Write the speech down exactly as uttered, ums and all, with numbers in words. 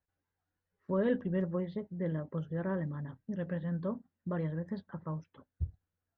Fue el primer Wojciech de la posguerra alemana y representó varias veces a Fausto.